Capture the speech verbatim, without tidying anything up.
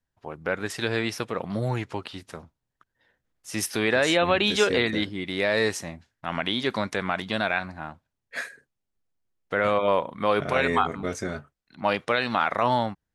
Pues verde sí los he visto, pero muy poquito. Si estuviera Es ahí cierto, es amarillo, cierto. elegiría ese. Amarillo contra amarillo naranja. Pero me voy A por el ma- ver, ¿por cuál se va? me voy por el marrón.